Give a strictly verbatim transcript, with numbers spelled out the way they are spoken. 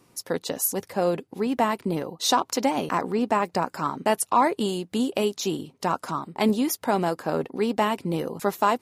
purchase with code REBAGNEW. Shop today at rebag dot com. That's R E B A G dot com. And use promo code REBAGNEW for five